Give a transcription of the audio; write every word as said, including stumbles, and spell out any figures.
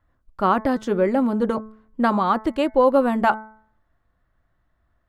காட்டாற்று வெள்ளம் வந்துடும், நம்ம ஆத்துக்கே போக வேண்டாம்.